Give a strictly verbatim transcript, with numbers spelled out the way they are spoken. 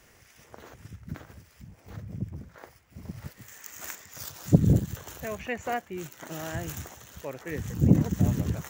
Evo šest sati, porotridesет minuta, onda ga